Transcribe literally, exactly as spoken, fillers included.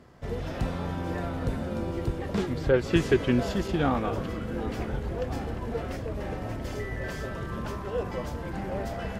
Celle-ci, c'est une six cylindres.